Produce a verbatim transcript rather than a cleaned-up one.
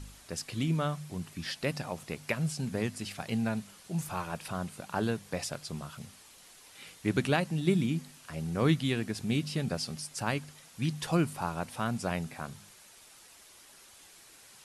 das Klima und wie Städte auf der ganzen Welt sich verändern, um Fahrradfahren für alle besser zu machen. Wir begleiten Lilly, ein neugieriges Mädchen, das uns zeigt, wie toll Fahrradfahren sein kann.